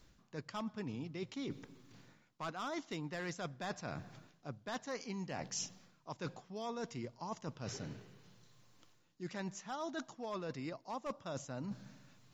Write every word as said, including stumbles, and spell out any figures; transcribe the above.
the company they keep. But I think there is a better, a better index of the quality of the person. You can tell the quality of a person